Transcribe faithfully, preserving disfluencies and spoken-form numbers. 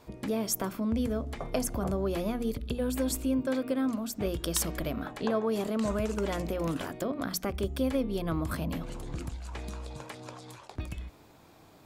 Ya está fundido, es cuando voy a añadir los doscientos gramos de queso crema. Lo voy a remover durante un rato hasta que quede bien homogéneo.